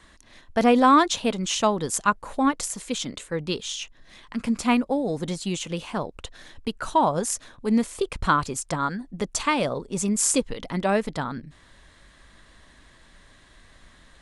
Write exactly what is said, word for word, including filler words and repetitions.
But a large head and shoulders are quite sufficient for a dish, and contain all that is usually helped, because when the thick part is done, the tail is insipid and overdone.